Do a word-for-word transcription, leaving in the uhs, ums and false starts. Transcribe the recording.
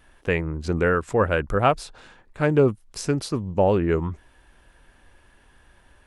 things in their forehead, perhaps kind of sense of volume.